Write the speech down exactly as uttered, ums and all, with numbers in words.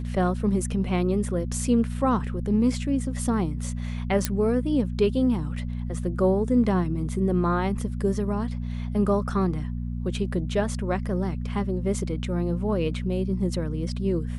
fell from his companion's lips seemed fraught with the mysteries of science, as worthy of digging out as the gold and diamonds in the mines of Guzarat and Golconda, which he could just recollect having visited during a voyage made in his earliest youth.